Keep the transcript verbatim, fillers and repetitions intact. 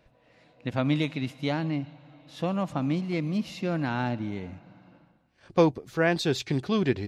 Le famiglie cristiane sono famiglie missionarie. Pope Francis concluded